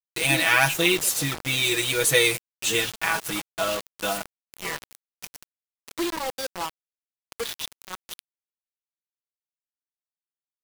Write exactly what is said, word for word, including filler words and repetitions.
and athletes to be the U S A Gym Athlete of the Year.